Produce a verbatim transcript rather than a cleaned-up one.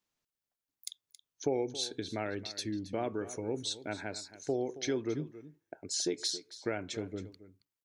Forbes is married to Barbara Forbes and has four children and six grandchildren.